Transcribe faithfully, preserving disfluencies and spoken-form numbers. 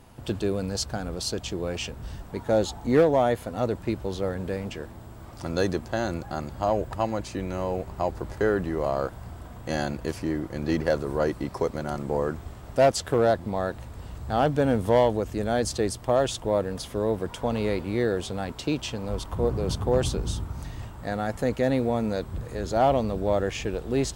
to do in this kind of a situation, because your life and other people's are in danger. And they depend on how, how much you know, how prepared you are, and if you indeed have the right equipment on board. That's correct, Mark. Now, I've been involved with the United States Power Squadrons for over twenty-eight years, and I teach in those, co those courses. And I think anyone that is out on the water should at least